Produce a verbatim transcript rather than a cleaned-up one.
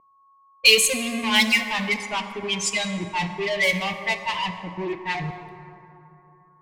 Ese mismo año cambió su afiliación del Partido Demócrata al Republicano.